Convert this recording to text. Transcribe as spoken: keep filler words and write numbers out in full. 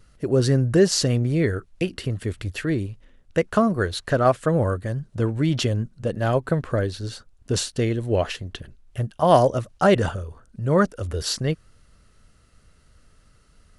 It was in this same year, eighteen fifty-three, that Congress cut off from Oregon the region that now comprises the state of Washington and all of Idaho north of the Snake